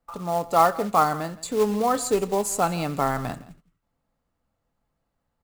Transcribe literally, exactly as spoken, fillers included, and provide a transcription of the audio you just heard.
optimal dark environment to a more suitable sunny environment.